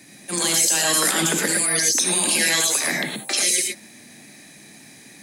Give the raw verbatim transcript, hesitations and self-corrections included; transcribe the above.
lifestyle for entrepreneurs you won't hear elsewhere. Here's your